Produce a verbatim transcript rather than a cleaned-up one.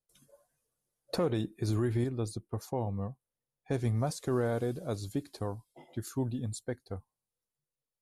Toddy is revealed as the performer, having masqueraded as Victor to fool the inspector.